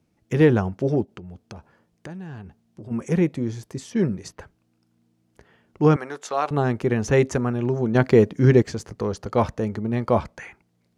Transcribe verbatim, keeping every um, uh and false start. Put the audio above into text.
Edellä on puhuttu, mutta tänään puhumme erityisesti synnistä. Luemme nyt saarnaajan kirjan seitsemännen luvun jakeet yhdeksästoista kaksikymmentäkaksi.